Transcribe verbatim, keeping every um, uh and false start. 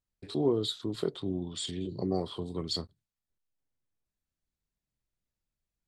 et tout, euh, ce que vous faites, ou c'est vraiment entre vous comme ça?